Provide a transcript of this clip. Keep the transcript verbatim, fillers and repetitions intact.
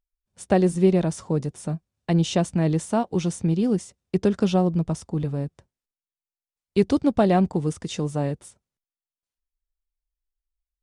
Стали звери расходятся, а несчастная лиса уже смирилась и только жалобно поскуливает. И тут на полянку выскочил заяц.